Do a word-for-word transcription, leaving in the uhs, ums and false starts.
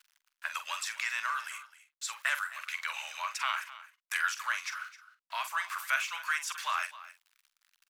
And the ones who get in early, so everyone can go home on time. There's Grainger, offering professional-grade supply